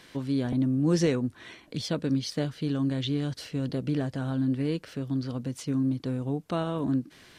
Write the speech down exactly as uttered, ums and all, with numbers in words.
wie einem Museum. Ich habe mich sehr viel engagiert für den bilateralen Weg, für unsere Beziehung mit Europa und